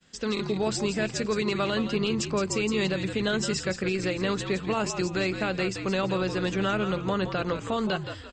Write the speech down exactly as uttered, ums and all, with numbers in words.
Predstavnik u Bosni i Hercegovini Valentin Incko ocijenio je da bi financijska kriza i neuspjeh vlasti u B i H da ispune obaveze Međunarodnog monetarnog fonda